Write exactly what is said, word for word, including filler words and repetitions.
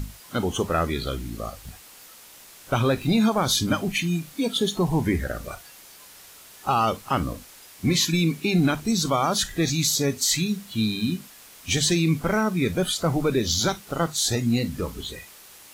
Nebo co právě zažíváte. Tahle kniha vás naučí, jak se z toho vyhrabat. A ano, myslím i na ty z vás, kteří se cítí, že se jim právě ve vztahu vede zatraceně dobře.